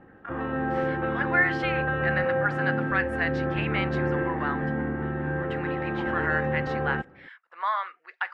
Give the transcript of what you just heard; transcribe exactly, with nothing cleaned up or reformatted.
I'm like, where is she? And then the person at the front said she came in, she was overwhelmed. There were too many people for her, and she left.